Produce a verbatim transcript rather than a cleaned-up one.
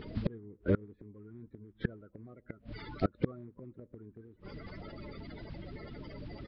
e o desenvolvemento industrial da comarca actúan en contra por intereses